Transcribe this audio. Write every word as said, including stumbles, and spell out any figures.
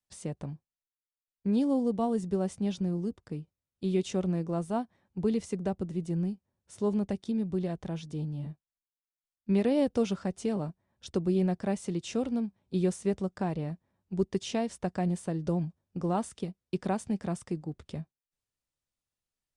Сетом. Нила улыбалась белоснежной улыбкой, ее черные глаза были всегда подведены, словно такими были от рождения. Мирея тоже хотела, чтобы ей накрасили черным ее светло-карие, будто чай в стакане со льдом, глазки и красной краской губки.